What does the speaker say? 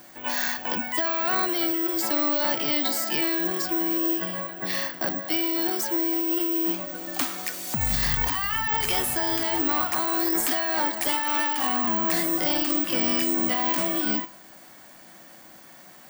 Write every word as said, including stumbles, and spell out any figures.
Adore me, so what, you just use me, abuse me. I guess I let my own self down, thinking that you